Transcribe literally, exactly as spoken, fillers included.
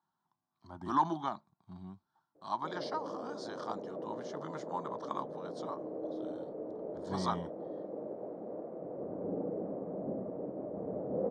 מדהים. ולא מוגן. Mm-hmm. אבל ישר אחרי זה הכנתי אותו, ב-שבעים ושמונה בהתחלה הוא כבר יצא. זה חזק.